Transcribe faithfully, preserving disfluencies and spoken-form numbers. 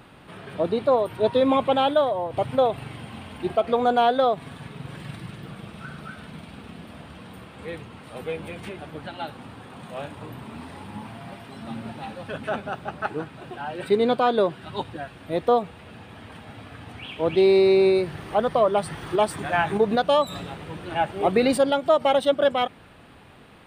O dito, ito yung mga panalo, o tatlo. Yung tatlong nanalo. Game. O game, game, game. Tapusan lang. One, two. Sino natalo? Ako. Ito. O di ano to? Last last move na to. Mabilisan lang to para syempre para